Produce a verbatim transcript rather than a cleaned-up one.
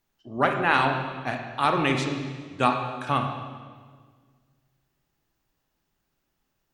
right now at autonation dot com.